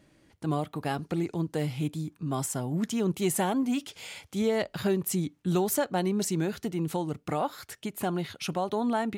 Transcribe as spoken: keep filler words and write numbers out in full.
Der Marco Gemperli und der Hedi Massaoudi. Und diese Sendung, die können Sie hören, wenn immer Sie möchten, in voller Pracht. Gibt es nämlich schon bald online bei